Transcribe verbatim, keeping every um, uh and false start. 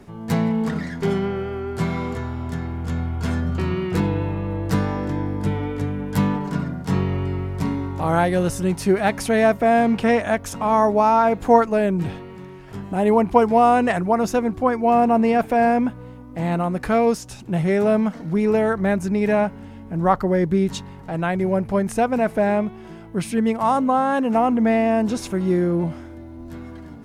All right, you're listening to X-Ray F M, K X R Y, Portland, ninety-one point one and one oh seven point one on the F M, and on the coast, Nehalem, Wheeler, Manzanita, and Rockaway Beach at ninety-one point seven F M. We're streaming online and on demand just for you.